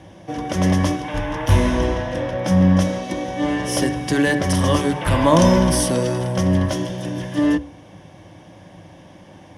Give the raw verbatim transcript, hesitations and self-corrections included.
Cette lettre commence